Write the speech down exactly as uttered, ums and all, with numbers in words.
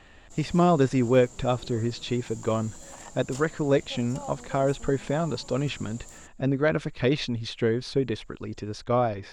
He smiled as he worked after his chief had gone, at the recollection of Kara's profound astonishment and the gratification he strove so desperately to disguise.